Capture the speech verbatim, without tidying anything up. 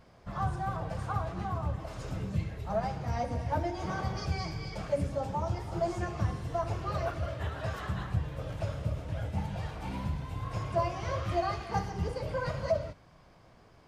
Oh no, oh no. All right, guys, it's coming in on a minute. This is the longest minute of my fucking life. Diane, did I cut the music correctly?